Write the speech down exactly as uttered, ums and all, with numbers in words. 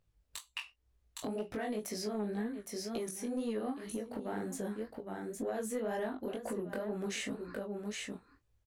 Omu puraneti zoona ensi niyo y'okubanza waazibara orikuruga bumosho.